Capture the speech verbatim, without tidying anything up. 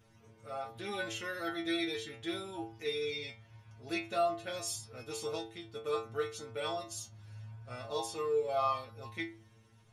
uh, do ensure every day that you do a leak down test. Uh, this will help keep the brakes in balance. Uh, also, uh, it'll keep